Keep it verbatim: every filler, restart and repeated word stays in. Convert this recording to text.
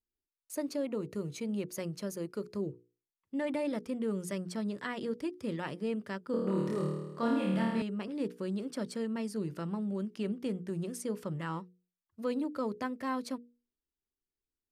Sân chơi đổi thưởng chuyên nghiệp dành cho giới cược thủ. Nơi đây là thiên đường dành cho những ai yêu thích thể loại game cá cược đổi thưởng, có niềm đam mê mãnh liệt với những trò chơi may rủi và mong muốn kiếm tiền từ những siêu phẩm đó. Với nhu cầu tăng cao trong